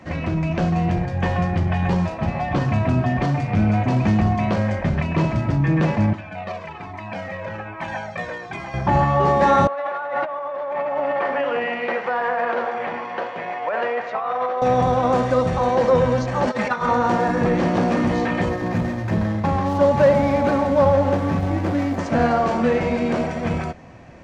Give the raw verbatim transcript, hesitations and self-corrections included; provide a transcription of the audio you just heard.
Talk of all those other guys. So baby, won't you please tell me